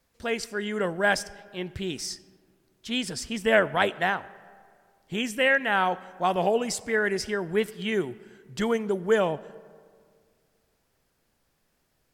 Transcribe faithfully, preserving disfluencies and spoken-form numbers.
place for you to rest in peace. Jesus, he's there right now. He's there now while the Holy Spirit is here with you doing the will